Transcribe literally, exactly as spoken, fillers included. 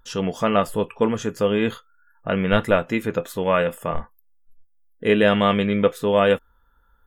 אשר מוכן לעשות כל מה שצריך על מנת להטיף את הבשורה היפה. אלה המאמינים בבשורה היפה